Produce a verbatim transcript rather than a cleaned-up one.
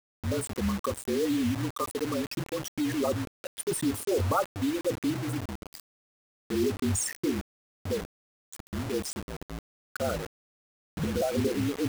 né, você tomando café, e aí no café da manhã tinha um pão de queijo lá, tipo assim, o formato dele era bem duvidoso. Aí eu pensei, bom, isso não deve ser bom. Cara, eu, eu, eu